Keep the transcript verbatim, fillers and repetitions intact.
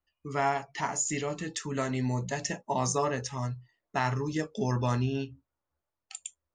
و تأثیرات طولانی مدت آزارتان بر روی قربانی